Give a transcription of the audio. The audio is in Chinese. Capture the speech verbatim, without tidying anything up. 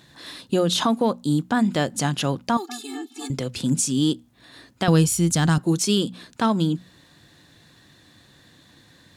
有超过一半的加州稻田变得贫瘠。戴维斯加大估计，稻米